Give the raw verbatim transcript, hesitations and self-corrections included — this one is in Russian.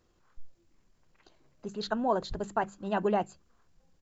ты слишком молод чтобы спать меня гулять